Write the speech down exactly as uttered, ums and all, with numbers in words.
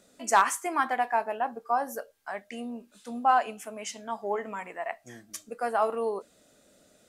ಜಾಸ್ತಿ ಮಾತಾಡಕ್ಕಾಗಲ್ಲ because team ತುಂಬಾ information ನ ಹೋಲ್ಡ್ ಮಾಡಿದ್ದಾರೆ ಬಿಕಾಸ್ ಅವರು